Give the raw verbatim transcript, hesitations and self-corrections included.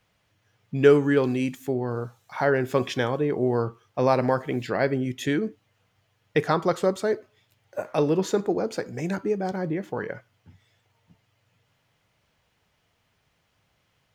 no real need for higher end functionality or a lot of marketing driving you to a complex website, a little simple website may not be a bad idea for you.